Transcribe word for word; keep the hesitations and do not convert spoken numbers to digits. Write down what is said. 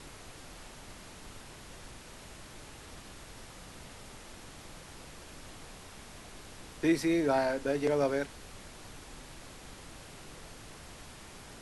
Sí, sí, la, la he llegado a ver.